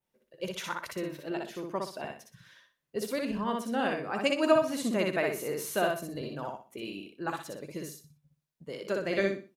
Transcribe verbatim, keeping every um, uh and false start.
attractive electoral prospect? It's really hard to know. I think with opposition databases, certainly not the latter, because they don't, they don't